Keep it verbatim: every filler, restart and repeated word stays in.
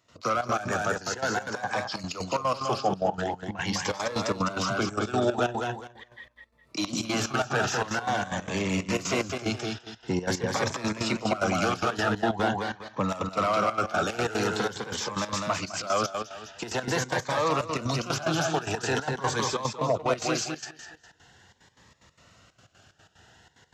Doctora María Patricia Lara, a quien yo conozco como magistrada del Tribunal Superior de Buga, y es una persona eh, decente, que hace parte de un equipo maravilloso allá en Buga, con la doctora Bárbara Talero y otras personas magistrados que se han destacado durante muchos años por ejercer la profesión como jueces